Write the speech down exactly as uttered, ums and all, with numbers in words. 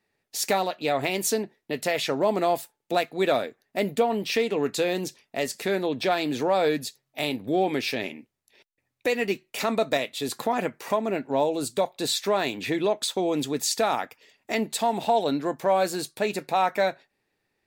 Scarlett Johansson, Natasha Romanoff, Black Widow, and Don Cheadle returns as Colonel James Rhodes and War Machine. Benedict Cumberbatch has quite a prominent role as Doctor Strange, who locks horns with Stark, and Tom Holland reprises Peter Parker.